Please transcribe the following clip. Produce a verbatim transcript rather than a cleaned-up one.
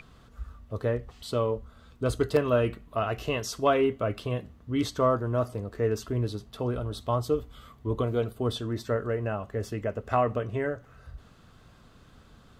Okay, so let's pretend like uh, I can't swipe, I can't restart or nothing. Okay, the screen is just totally unresponsive. We're going to go ahead and force a restart right now. Okay, so you got the power button here.